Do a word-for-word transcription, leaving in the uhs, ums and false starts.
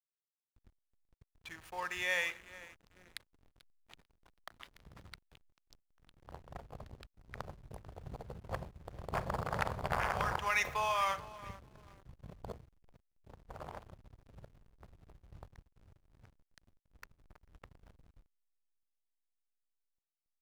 two forty-eight. four twenty-four.